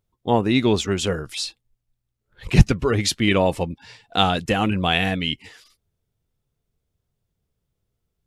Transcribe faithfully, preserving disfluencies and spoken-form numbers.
Well, the Eagles reserves get the break speed off them uh, down in Miami.